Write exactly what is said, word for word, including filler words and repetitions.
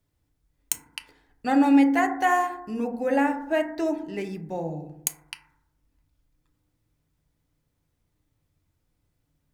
Nɔnɔmetata nogo la ƒe to le yibɔ.